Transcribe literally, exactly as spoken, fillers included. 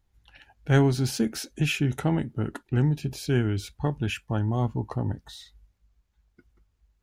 There was a six-issue comic book limited series published by Marvel Comics.